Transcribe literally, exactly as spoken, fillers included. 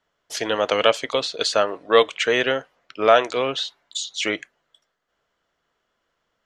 Cinematográficos están Rogue Trader, Land Ghost, St.